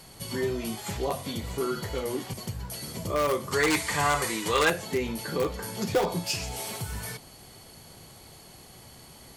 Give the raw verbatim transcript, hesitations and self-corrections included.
really fluffy fur coat. Oh, grave comedy. Well, that's Dane Cook.